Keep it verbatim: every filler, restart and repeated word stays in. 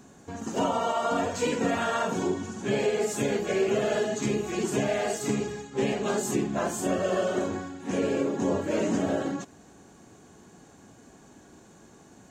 Forte, bravo, perseverante, fizeste emancipação, teu governante.